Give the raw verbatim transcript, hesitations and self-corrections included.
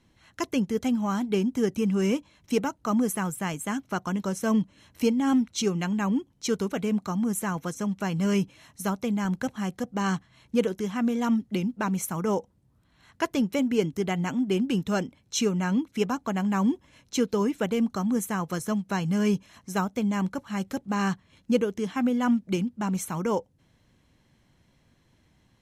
Các tỉnh từ Thanh Hóa đến Thừa Thiên Huế, phía Bắc có mưa rào rải rác và có nơi có dông. Phía Nam, chiều nắng nóng, chiều tối và đêm có mưa rào và dông vài nơi, gió Tây Nam cấp hai, cấp ba, nhiệt độ từ hai mươi lăm đến ba mươi sáu độ. Các tỉnh ven biển từ Đà Nẵng đến Bình Thuận, chiều nắng, phía Bắc có nắng nóng, chiều tối và đêm có mưa rào và dông vài nơi, gió Tây Nam cấp hai, cấp ba, nhiệt độ từ hai mươi lăm đến ba mươi sáu độ.